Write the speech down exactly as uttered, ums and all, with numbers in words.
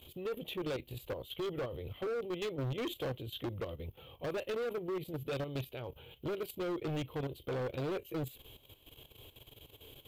It's never too late to start scuba diving. How old were you when you started scuba diving? Are there any other reasons that I missed out? Let us know in the comments below, and let's ins-